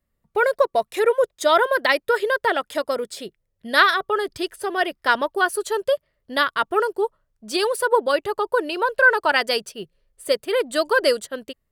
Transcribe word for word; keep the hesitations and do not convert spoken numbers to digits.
ଆପଣଙ୍କ ପକ୍ଷରୁ ମୁଁ ଚରମ ଦାୟିତ୍ୱହୀନତା ଲକ୍ଷ୍ୟ କରୁଛି। ନା ଆପଣ ଠିକ୍ ସମୟରେ କାମକୁ ଆସୁଛନ୍ତି, ନା ଆପଣଙ୍କୁ ଯେଉଁସବୁ ବୈଠକକୁ ନିମନ୍ତ୍ରଣ କରାଯାଇଛି, ସେଥିରେ ଯୋଗ ଦେଉଛନ୍ତି।